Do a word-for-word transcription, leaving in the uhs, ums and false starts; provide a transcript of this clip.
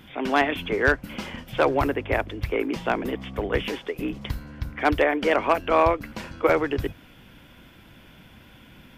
some last year. So one of the captains gave me some, and it's delicious to eat. Come down, get a hot dog, go over to the